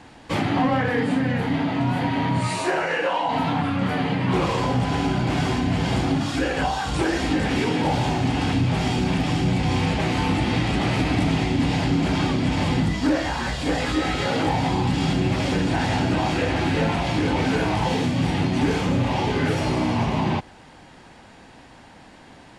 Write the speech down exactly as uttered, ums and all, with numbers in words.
All right, A C. Set it off! Boom! They're not thinking you more. They're not thinking you more. It's not nothing you know. You know.